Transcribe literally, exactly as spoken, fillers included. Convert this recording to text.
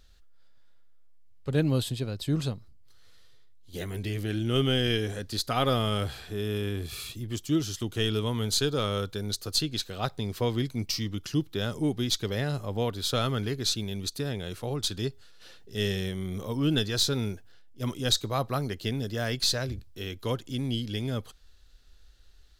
på den måde, synes jeg, har været tvivlsom. Jamen, det er vel noget med, at det starter øh, i bestyrelseslokalet, hvor man sætter den strategiske retning for, hvilken type klub det er, O B skal være, og hvor det så er, man lægger sine investeringer i forhold til det. Øh, og uden at jeg sådan, jeg, jeg skal bare blankt erkende, at jeg er ikke særlig øh, godt inde i længere